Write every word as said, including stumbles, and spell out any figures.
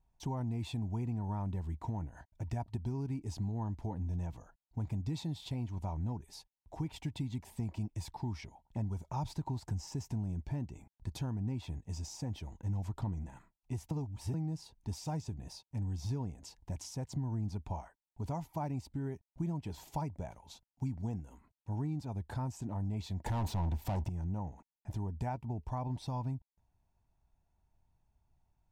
To our nation waiting around every corner, adaptability is more important than ever. When conditions change without notice, quick strategic thinking is crucial, and with obstacles consistently impending, determination is essential in overcoming them. It's the willingness, decisiveness, and resilience that sets Marines apart. With our fighting spirit, we don't just fight battles, we win them. Marines are the constant our nation counts on to fight the unknown, and through adaptable problem solving,